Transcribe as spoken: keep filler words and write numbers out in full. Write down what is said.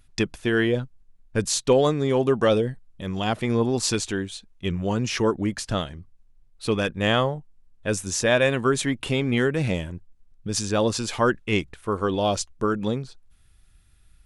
diphtheria, had stolen the older brother and laughing little sisters in one short week's time, so that now, as the sad anniversary came nearer to hand, Missus Ellis's heart ached for her lost birdlings.